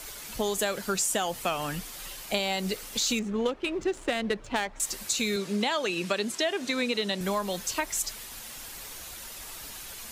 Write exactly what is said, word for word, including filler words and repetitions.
pulls out her cell phone and she's looking to send a text to Nellie, but instead of doing it in a normal text